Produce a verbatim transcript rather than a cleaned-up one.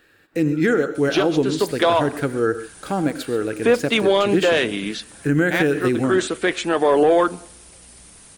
In Europe, where Justice albums like God. the hardcover comics were like an accepted tradition, fifty-one days in America, after they the weren't. crucifixion of our Lord,